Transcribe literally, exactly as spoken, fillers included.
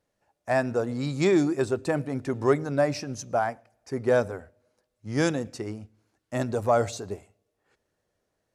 And the E U is attempting to bring the nations back together. Unity in diversity.